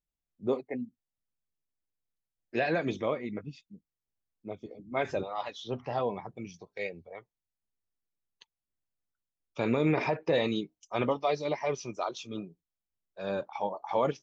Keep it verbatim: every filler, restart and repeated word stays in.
دول كان. لا لا، مش بواقي، مفيش. ما في مثلا انا شربت هوا حتى مش دخان، فاهم؟ فالمهم حتى يعني انا برضه عايز اقول لك حاجه بس ما تزعلش مني. آه، حو- حوار